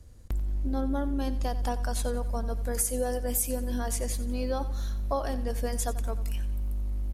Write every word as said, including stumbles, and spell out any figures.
Normalmente ataca solo cuando percibe agresiones hacia su nido o en defensa propia.